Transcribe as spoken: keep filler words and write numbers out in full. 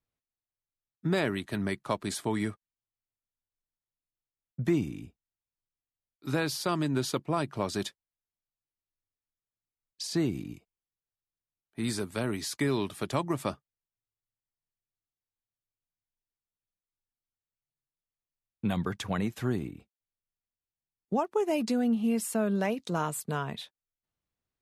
Mary can make copies for you. B. There's some in the supply closet. C. He's a very skilled photographer. Number twenty-three. What were they doing here so late last night?